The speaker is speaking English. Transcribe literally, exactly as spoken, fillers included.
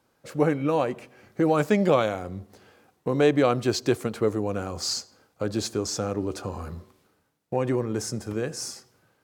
won't like who I think I am. Or maybe I'm just different to everyone else. I just feel sad all the time. Why do you want to listen to this?